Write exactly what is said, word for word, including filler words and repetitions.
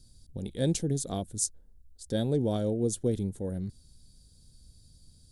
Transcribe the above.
When he entered his office, Stanley Weil was waiting for him.